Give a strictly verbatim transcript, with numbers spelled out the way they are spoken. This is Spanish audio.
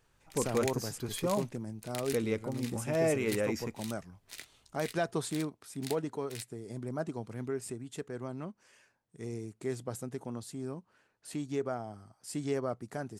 por sabor, toda esta situación, peleé con mi mujer y ella dice comerlo. Hay platos sí, simbólicos, este, emblemáticos, por ejemplo el ceviche peruano, eh, que es bastante conocido, sí lleva, sí lleva picante.